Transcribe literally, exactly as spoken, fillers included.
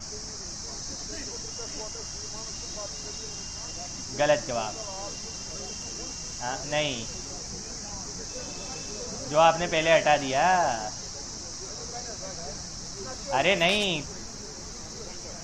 गलत जवाब। हाँ नहीं, जो आपने पहले हटा दिया। अरे नहीं,